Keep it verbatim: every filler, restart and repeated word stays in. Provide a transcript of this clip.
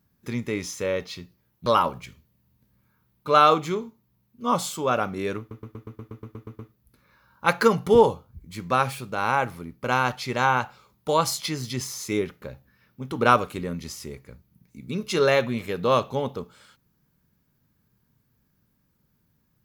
trinta e sete, Cláudio. Cláudio, nosso arameiro, acampou debaixo da árvore para atirar postes de cerca. Muito bravo aquele ano de seca. E vinte léguas em redor contam